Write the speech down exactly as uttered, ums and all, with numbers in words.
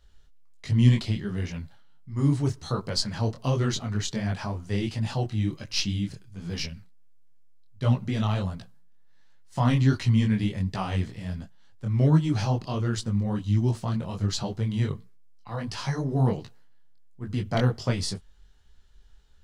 Communicate your vision. Move with purpose and help others understand how they can help you achieve the vision. Don't be an island. Find your community and dive in. The more you help others, the more you will find others helping you. Our entire world would be a better place if